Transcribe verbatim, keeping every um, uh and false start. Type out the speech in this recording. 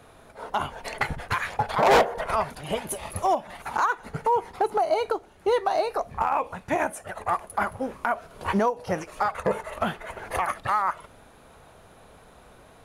Oh, oh, oh, hands. Oh, ah, oh, that's my ankle. Hit my ankle. Oh, my pants. Oh, oh, oh. No, Kenzie. Oh, oh, oh, oh.